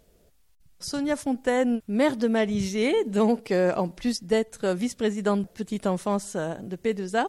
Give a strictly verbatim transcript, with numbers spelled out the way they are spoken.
Sonia Fontaine, maire de Malijai, donc euh, en plus d'être vice-présidente de petite enfance de P deux A,